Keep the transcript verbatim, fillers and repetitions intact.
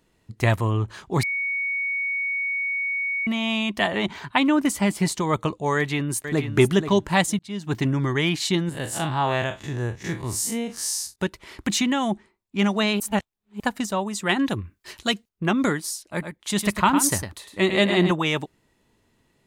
devil or I know this has historical origins, origins like biblical like, passages with enumerations. Uh, somehow add up to the triple six. But, but you know, in a way, that stuff is always random. Like, numbers are, are just, just a concept, a concept. And, and, and, and a way of